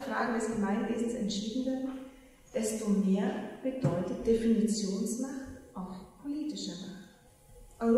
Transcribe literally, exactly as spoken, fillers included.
Fragen des Gemeinwesens entschieden werden, desto mehr bedeutet Definitionsmacht auch politische Macht.